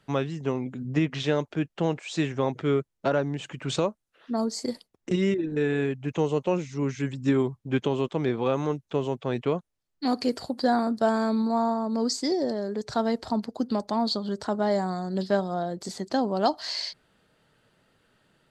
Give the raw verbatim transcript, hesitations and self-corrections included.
ma vie. Donc, dès que j'ai un peu de temps, tu sais, je vais un peu à la muscu, tout ça. Moi aussi. Et euh, de temps en temps, je joue aux jeux vidéo. De temps en temps, mais vraiment de temps en temps. Et toi? Ok, trop bien. Ben, moi, moi aussi, euh, le travail prend beaucoup de mon temps. Genre, je travaille à neuf heures dix-sept heures voilà.